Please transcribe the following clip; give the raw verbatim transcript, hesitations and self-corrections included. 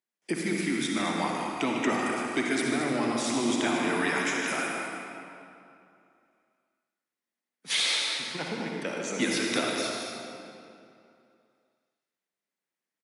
If you've used marijuana, don't drive, because marijuana slows down your reaction time. No, it doesn't. Yes, it does.